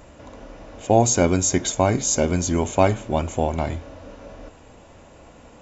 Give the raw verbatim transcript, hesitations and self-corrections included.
four seven six five seven zero five one four nine